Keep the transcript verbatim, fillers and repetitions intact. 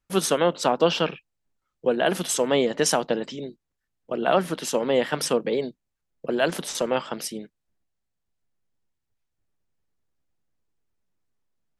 ألف وتسعمية وتسعتاشر ولا ألف وتسعمية وتسعة وتلاتين ولا ألف وتسعمية وخمسة وأربعين ولا ألف وتسعمية وخمسين؟